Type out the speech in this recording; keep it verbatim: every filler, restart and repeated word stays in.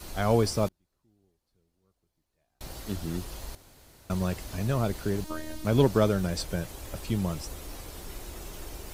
I always thought it'd be cool to work with your dad. Mm-hmm. I'm like, I know how to create a brand. My little brother and I spent a few months